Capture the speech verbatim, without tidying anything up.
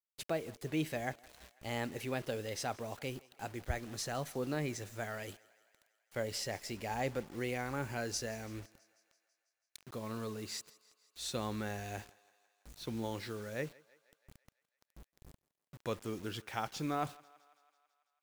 to be fair, um, if you went out with ASAP Rocky, I'd be pregnant myself, wouldn't I? He's a very, very sexy guy. But Rihanna has um, gone and released some uh, some lingerie. But the, there's a catch in that.